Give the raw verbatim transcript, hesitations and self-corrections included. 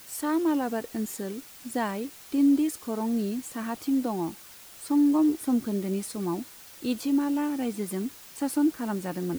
सा मालाबार ओनसोल, जाय टिन्डिस खरंनि साहाथिं दङ, संगम समखोन्दोनि समाव एझिमाला रायजोजों सासन खालामजादोंमोन।